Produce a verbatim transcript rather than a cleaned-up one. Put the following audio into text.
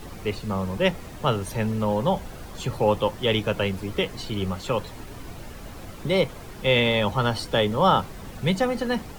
てしまうので、まず洗脳の手法とやり方について知りましょうと。で、えー、お話したいのは、めちゃめちゃね、